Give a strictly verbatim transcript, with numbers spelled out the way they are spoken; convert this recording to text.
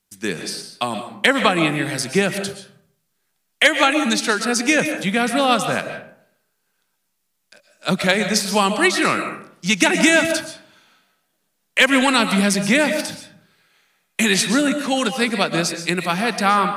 this. Um, everybody in here has a gift. Everybody in this church has a gift. Do you guys realize that? Okay, this is why I'm preaching on it. You got a gift. Every one of you has a gift. And it's really cool to think about this. And if I had time,